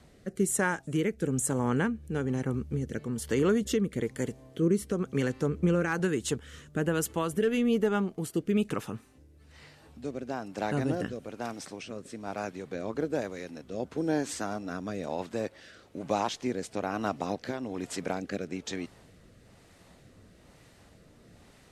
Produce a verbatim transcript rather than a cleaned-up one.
sa direktorom salona, novinarom Miodragom Stojilovićem i karikaturistom Miletom Miloradovićem. Pa da vas pozdravim i da vam ustupim mikrofon. Dobar dan Dragana, dobar dan, dobar dan slušalcima Radio Beograda. Evo jedne dopune, sa nama je ovde u bašti restorana Balkan u ulici Branka Radičevića